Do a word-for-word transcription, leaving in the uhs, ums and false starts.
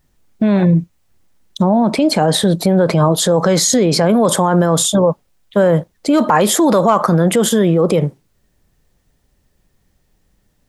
嗯，哦，听起来是真的挺好吃，我可以试一下，因为我从来没有试过。对，这个白醋的话，可能就是有点